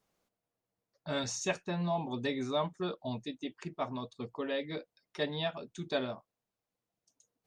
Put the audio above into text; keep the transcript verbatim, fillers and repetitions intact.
Un certain nombre d'exemples ont été pris par notre collègue Cagnère tout à l'heure.